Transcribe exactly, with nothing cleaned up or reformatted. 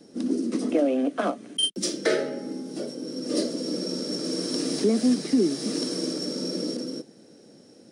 Going up. Level two.